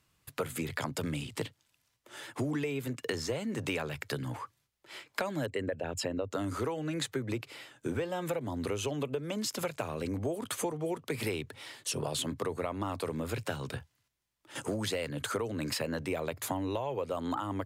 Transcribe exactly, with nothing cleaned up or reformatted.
per vierkante meter. Hoe levend zijn de dialecten nog? Kan het inderdaad zijn dat een Gronings publiek Willem Vermanderen zonder de minste vertaling woord voor woord begreep, zoals een programmator me vertelde? Hoe zijn het Gronings en het dialect van Lauwe dan aan